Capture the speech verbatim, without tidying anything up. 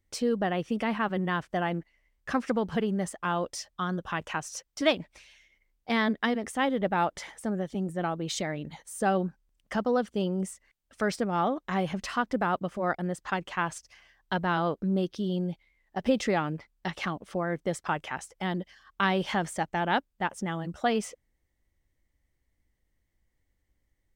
to, but I think I have enough that I'm comfortable putting this out on the podcast today. And I'm excited about some of the things that I'll be sharing. So a couple of things. First of all, I have talked about before on this podcast about making a Patreon account for this podcast. And I have set that up. That's now in place.